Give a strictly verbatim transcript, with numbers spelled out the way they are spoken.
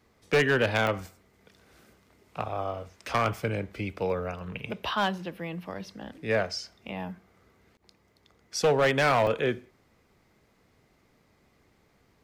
bigger to have uh, confident people around me. The positive reinforcement. Yes. Yeah. So right now, it